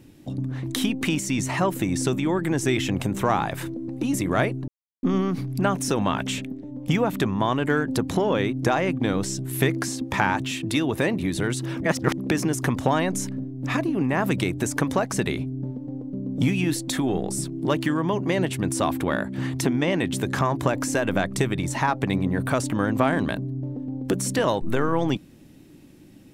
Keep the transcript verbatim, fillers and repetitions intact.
Keep P Cs healthy so the organization can thrive. Easy, right? Mm, not so much. You have to monitor, deploy, diagnose, fix, patch, deal with end users, business compliance. How do you navigate this complexity? You use tools, like your remote management software, to manage the complex set of activities happening in your customer environment. But still, there are only